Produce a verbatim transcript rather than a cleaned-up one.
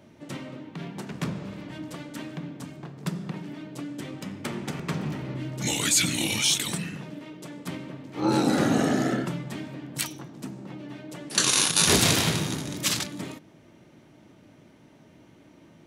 Moise Morskan.